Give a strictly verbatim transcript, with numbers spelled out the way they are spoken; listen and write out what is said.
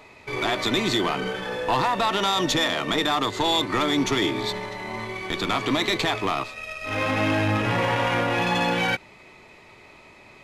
That's an easy one. Or how about an armchair made out of four growing trees? It's enough to make a cat laugh.